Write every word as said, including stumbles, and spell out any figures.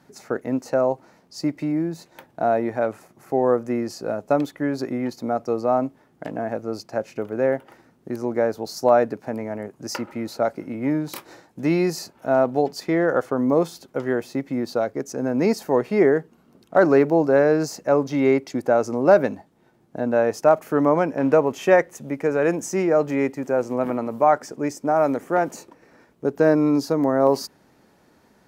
It's for Intel C P Us. Uh, you have four of these uh, thumb screws that you use to mount those on. Right now I have those attached over there. These little guys will slide depending on your, the C P U socket you use. These uh, bolts here are for most of your C P U sockets, and then these four here are labeled as L G A two thousand eleven. And I stopped for a moment and double checked because I didn't see L G A two thousand eleven on the box, at least not on the front, but then somewhere else